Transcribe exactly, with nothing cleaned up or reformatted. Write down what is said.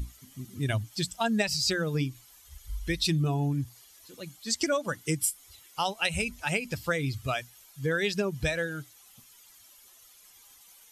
you know, just unnecessarily bitch and moan. So, like, just get over it. It's, I'll, I hate, I hate the phrase, but there is no better